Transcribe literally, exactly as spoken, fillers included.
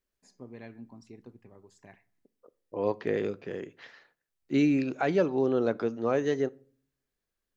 va a haber algún concierto que te va a gustar. Ok, ok. ¿Y hay alguno en la que no haya llenado?